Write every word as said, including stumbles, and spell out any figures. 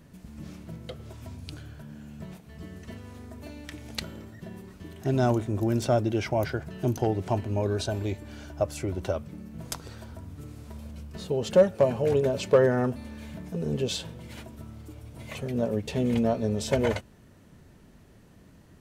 And now we can go inside the dishwasher and pull the pump and motor assembly up through the tub. So we'll start by holding that spray arm and then just turn that retaining nut in the center.